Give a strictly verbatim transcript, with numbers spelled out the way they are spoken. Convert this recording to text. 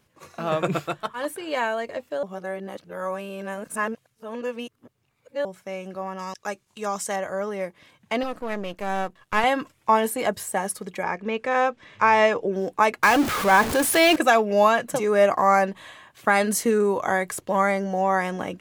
Um, Honestly, yeah, like, I feel whether it's growing, some of the little thing going on, like y'all said earlier, anyone can wear makeup. I am honestly obsessed with drag makeup. I, like, I'm practicing because I want to do it on friends who are exploring more and, like,